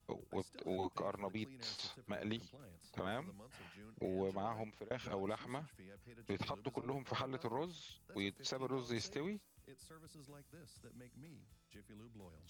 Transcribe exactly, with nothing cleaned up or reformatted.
وقرنبيط مقلي، تمام، ومعاهم فراخ او لحمه، بيتحطوا كلهم في حله الرز ويتساب الرز يستوي